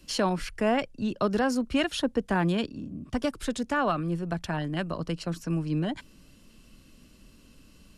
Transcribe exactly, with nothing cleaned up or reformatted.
książkę i od razu pierwsze pytanie, tak jak przeczytałam Niewybaczalne, bo o tej książce mówimy,